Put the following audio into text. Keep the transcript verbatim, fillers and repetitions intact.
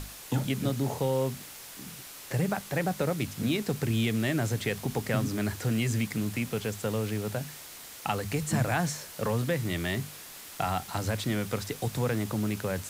Jednoducho treba, treba to robiť. Nie je to príjemné na začiatku, pokiaľ sme na to nezvyknutí počas celého života, ale keď sa raz rozbehneme a, a začneme proste otvorene komunikovať s